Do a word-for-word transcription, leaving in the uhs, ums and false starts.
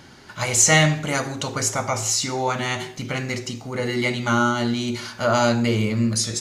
Hai sempre avuto questa passione di prenderti cura degli animali, eh, dei-